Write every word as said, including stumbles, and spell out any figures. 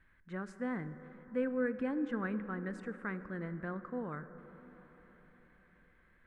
Just then, they were again joined by Mister Franklin and Belcour.